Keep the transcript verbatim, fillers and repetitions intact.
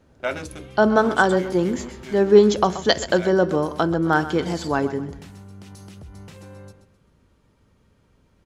Among other things, the range of flats available on the market has widened.